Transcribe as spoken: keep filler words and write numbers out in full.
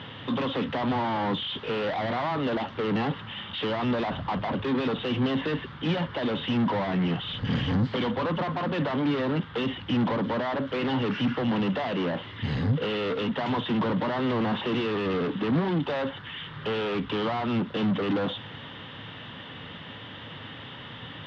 Nosotros estamos eh, agravando las penas, llevándolas a partir de los seis meses y hasta los cinco años. Uh-huh. Pero por otra parte también es incorporar penas de tipo monetarias. Uh-huh. eh, estamos incorporando una serie de, de multas eh, que van entre los